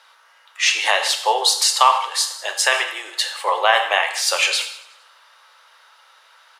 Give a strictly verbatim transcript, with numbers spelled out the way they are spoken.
She has posed topless and semi-nude for Ladd mags such as